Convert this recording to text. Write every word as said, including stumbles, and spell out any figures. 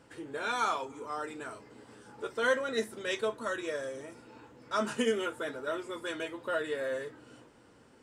No, you already know. The third one is Makeup Cartier. I'm not even going to say that. I'm just going to say Makeup Cartier.